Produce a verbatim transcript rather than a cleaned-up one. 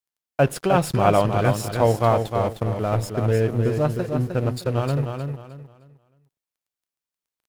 Als Glasmaler und Restaurator von Glasgemälden besaß er internationalen